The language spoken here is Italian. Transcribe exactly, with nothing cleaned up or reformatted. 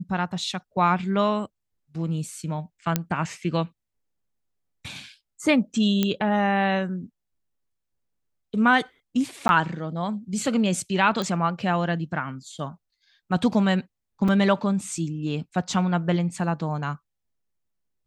imparato a sciacquarlo, buonissimo, fantastico. Senti, ehm, ma il farro, no? Visto che mi hai ispirato, siamo anche a ora di pranzo, ma tu come, come me lo consigli? Facciamo una bella insalatona.